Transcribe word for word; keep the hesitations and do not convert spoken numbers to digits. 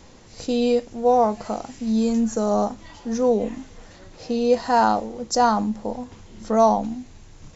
He walked in the room. He had jumped from